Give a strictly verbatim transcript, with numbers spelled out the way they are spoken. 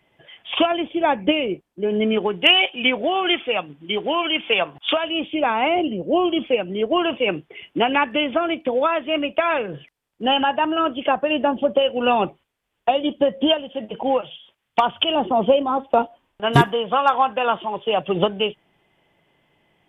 Soit ici la deux, le numéro deux, les roues les fermes, les roues les fermes. Soit ici la un, les roues les fermes, les roues les fermes. Dans a deux ans, le troisième étage. Mais madame l'handicapée, elle est dans le fauteuil roulant. Elle est petite, elle fait des courses. Parce que l'ascenseur ne marche pas. Dans a deux ans, la rentre de l'ascenseur, pour les autres des...